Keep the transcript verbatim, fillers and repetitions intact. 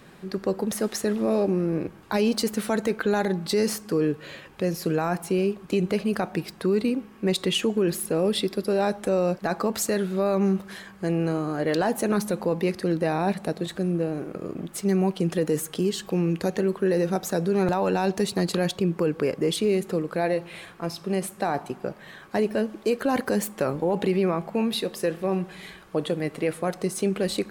După cum se observă, aici este foarte clar gestul pensulației din tehnica picturii, meșteșugul său și totodată, dacă observăm în relația noastră cu obiectul de artă, atunci când ținem ochii întredeschiși, cum toate lucrurile de fapt se adună la oaltă și în același timp pâlpâie, deși este o lucrare, am spune, statică. Adică e clar că stă. O privim acum și observăm o geometrie foarte simplă și